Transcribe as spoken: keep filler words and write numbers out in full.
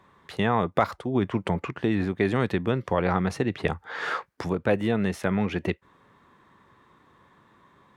pierres partout et tout le temps. Toutes les occasions étaient bonnes pour aller ramasser des pierres. On pouvait pas dire nécessairement que j'étais